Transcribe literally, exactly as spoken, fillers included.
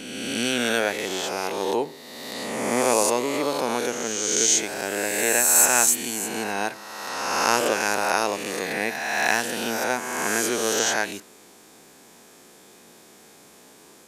az adóhivatal magyar rendőrségre száz-tíz dinár átlagára állapított meg, eltekintve a mezőgazdasági